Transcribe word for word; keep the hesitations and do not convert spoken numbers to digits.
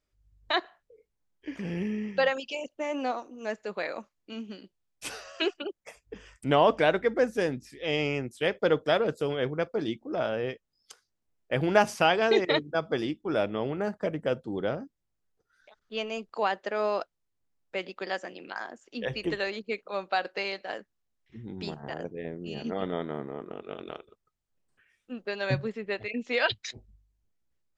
Para mí que este no, no es tu juego. Ujú. No, claro que pensé en, en Shrek, pero claro, eso es una película, de- es una saga de una película, no una caricatura. Tiene cuatro películas animadas y Es sí te que, lo dije como parte de las pistas. madre mía, no, Ujú. no, no, no, no, no, no, no. Tú no me pusiste atención.